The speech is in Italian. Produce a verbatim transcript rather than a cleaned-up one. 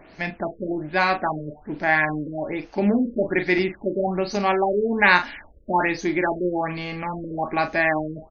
mentalizzata, ma stupendo. E comunque preferisco quando sono alla Luna stare sui gradoni, non nella platea.